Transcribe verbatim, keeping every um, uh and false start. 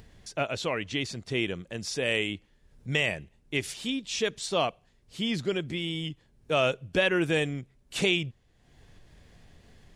uh, sorry, Jason Tatum and say, man, if he chips up, he's going to be uh, better than K D.